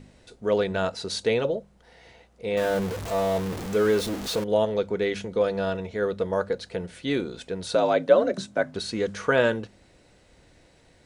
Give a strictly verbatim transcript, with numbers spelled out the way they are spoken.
really not sustainable. And um, there is some long liquidation going on in here with the markets confused. And so I don't expect to see a trend